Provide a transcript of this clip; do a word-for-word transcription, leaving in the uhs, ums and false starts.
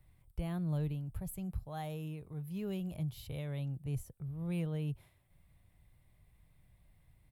downloading, pressing play, reviewing and sharing this really